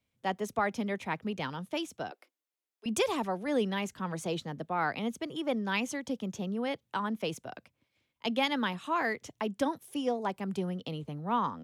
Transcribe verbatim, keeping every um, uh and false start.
that this bartender tracked me down on Facebook. We did have a really nice conversation at the bar, and it's been even nicer to continue it on Facebook. Again, in my heart, I don't feel like I'm doing anything wrong.